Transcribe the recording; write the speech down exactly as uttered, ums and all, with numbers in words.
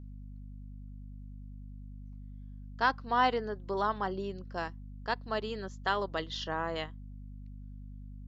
Как Маринет была малинка, как Марина стала большая.